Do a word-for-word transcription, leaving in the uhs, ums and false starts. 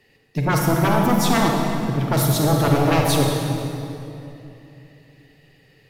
di questa organizzazione, e per questo saluto e ringrazio